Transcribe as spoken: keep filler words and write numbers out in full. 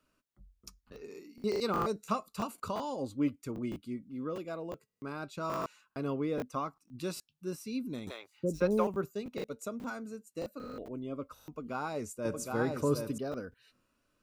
you, you know, tough tough calls week to week. You you really got to look at the matchup. I know we had talked just this evening. So don't overthink it, but sometimes it's difficult when you have a clump of guys that's guys very close that's, together.